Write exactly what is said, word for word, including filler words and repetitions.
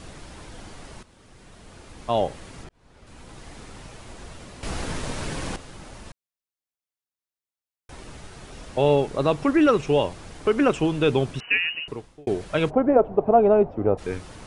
Oh. 어, 아, 난 풀빌라도 좋아. 풀빌라 좋은데 너무 비싸. 그렇고. 아니, 폴비가 좀 더 편하긴 하겠지, 우리한테.